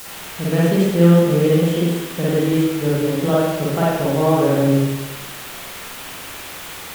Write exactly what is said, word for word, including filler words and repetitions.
The message skills and leadership strategies will be employed to fight for more revenue.